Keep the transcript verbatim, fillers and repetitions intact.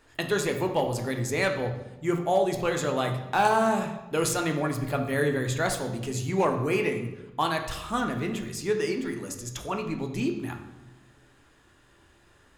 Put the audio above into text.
And Thursday Night Football was a great example. You have all these players who are like, ah, those Sunday mornings become very, very stressful because you are waiting on a ton of injuries. You have the injury list is twenty people deep now.